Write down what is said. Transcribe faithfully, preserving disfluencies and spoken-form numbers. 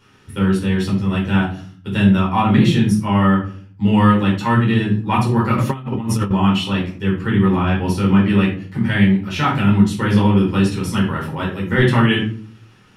Thursday or something like that. But then the automations are more like targeted, lots of work up front, but once they're launched, like they're pretty reliable. So it might be like comparing a shotgun, which sprays all over the place, to a sniper rifle, right? Like very targeted,